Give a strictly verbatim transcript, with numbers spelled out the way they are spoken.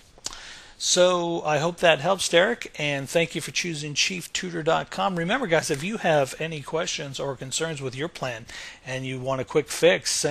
So I hope that helps, Derek, and thank you for choosing chief tutor dot com. Remember, guys, if you have any questions or concerns with your plan and you want a quick fix,